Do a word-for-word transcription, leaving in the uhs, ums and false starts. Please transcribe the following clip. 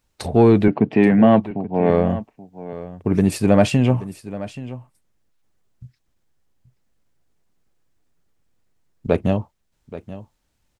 Trop de côté humain pour, euh, pour le bénéfice de la machine, genre? Black Mirror.